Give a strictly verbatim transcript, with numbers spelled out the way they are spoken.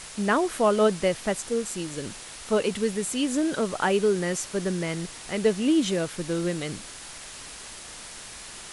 Now followed their festal season, for it was the season of idleness for the men and of leisure for the women.